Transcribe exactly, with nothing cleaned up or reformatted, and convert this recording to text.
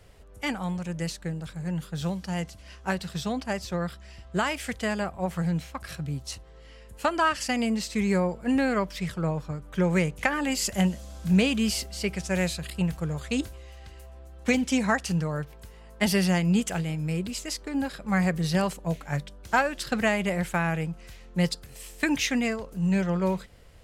en andere deskundigen hun gezondheid uit de gezondheidszorg live vertellen over hun vakgebied. Vandaag zijn in de studio een neuropsychologe Chloé Kalis en medisch secretaresse gynaecologie Quinty Hartendorp. En ze zijn niet alleen medisch deskundig, maar hebben zelf ook uit uitgebreide ervaring met functioneel neurologisch